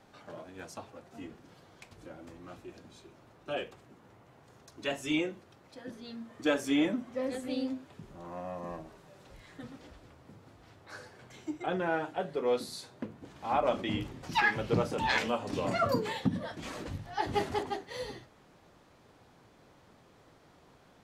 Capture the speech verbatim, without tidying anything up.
هي صحراء كتير يعني ما فيها شيء. طيب جاهزين؟ جاهزين جاهزين؟ جاهزين. آه. أنا أدرس عربي في مدرسة النهضة.